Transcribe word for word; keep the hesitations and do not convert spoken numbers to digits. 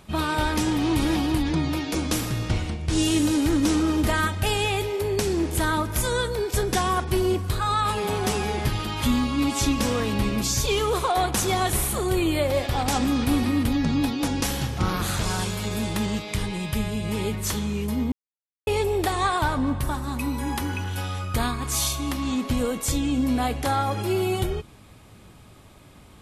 真爱交因。